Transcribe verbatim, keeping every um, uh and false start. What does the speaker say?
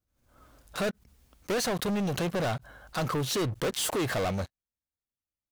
होद, बे सावथुननि नुथाइफोरा आंखौ जोबोद सुखुयै खालामो।